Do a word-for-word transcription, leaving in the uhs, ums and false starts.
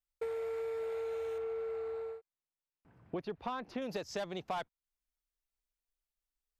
With your pontoons at seventy-five